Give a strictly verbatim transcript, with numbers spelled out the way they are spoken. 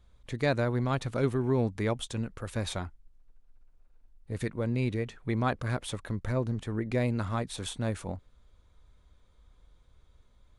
Together we might have overruled the obstinate professor. If it were needed, we might perhaps have compelled him to regain the heights of Snowfall.